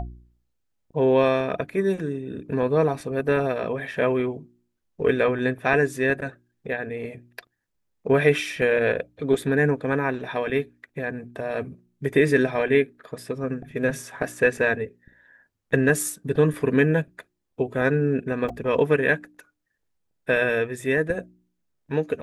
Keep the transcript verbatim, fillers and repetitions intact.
هو أكيد الموضوع العصبية ده وحش أوي و... وال- أو الانفعال الزيادة يعني وحش، آه، جسمانيا وكمان على اللي حواليك. يعني أنت بتأذي اللي حواليك، خاصة في ناس حساسة. يعني الناس بتنفر منك، وكمان لما بتبقى اوفر رياكت بزيادة ممكن